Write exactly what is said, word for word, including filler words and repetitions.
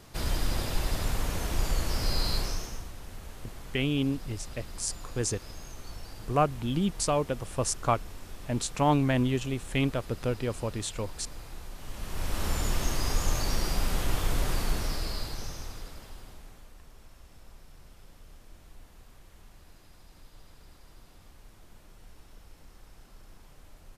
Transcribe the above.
The pain is exquisite. Blood leaps out at the first cut, and strong men usually faint after thirty or forty strokes.